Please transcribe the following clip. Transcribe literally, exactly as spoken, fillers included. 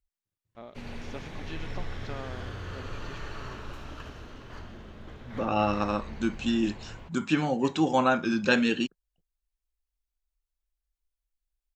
Ah, ça fait combien de temps que t'as t'as l'application? Bah, depuis, depuis mon retour en Am- d'Amérique,